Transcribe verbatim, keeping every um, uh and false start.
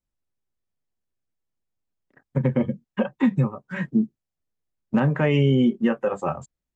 でも、何回やったらさ、